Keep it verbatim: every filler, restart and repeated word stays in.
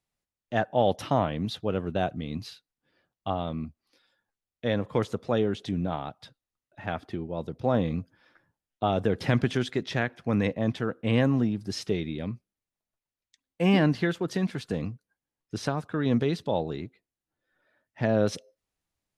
at all times, whatever that means. Um, and of course, the players do not have to while they're playing. Uh, their temperatures get checked when they enter and leave the stadium. And here's what's interesting. The South Korean Baseball League has